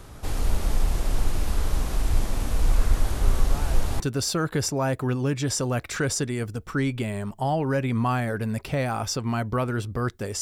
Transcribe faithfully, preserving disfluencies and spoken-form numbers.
To the circus-like religious electricity of the pregame, already mired in the chaos of my brother's birthday